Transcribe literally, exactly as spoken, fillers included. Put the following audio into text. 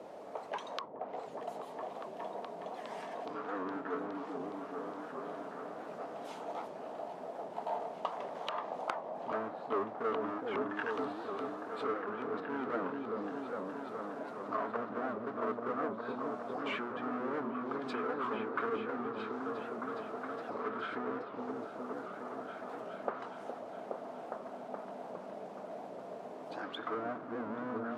Time to go out.